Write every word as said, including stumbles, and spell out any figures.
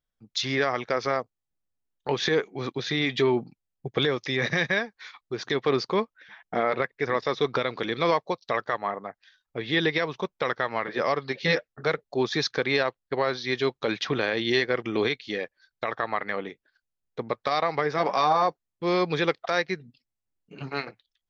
जीरा हल्का सा, उसे उ, उसी जो उपले होती है उसके ऊपर उसको अ, रख के थोड़ा सा उसको गर्म कर लिया, मतलब आपको तड़का मारना है। और ये लेके आप उसको तड़का मार दीजिए। और देखिए, अगर कोशिश करिए, आपके पास ये जो कलछुल है ये अगर लोहे की है तड़का मारने वाली, तो बता रहा हूँ भाई साहब आप, मुझे लगता है कि हम्म,